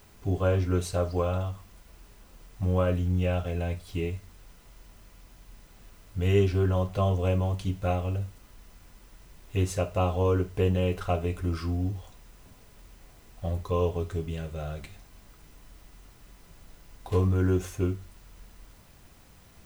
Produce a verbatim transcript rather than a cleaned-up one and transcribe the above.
Pourrais-je le savoir, moi l'ignare et l'inquiet? Mais je l'entends vraiment qui parle, et sa parole pénètre avec le jour, encore que bien vague. Comme le feu,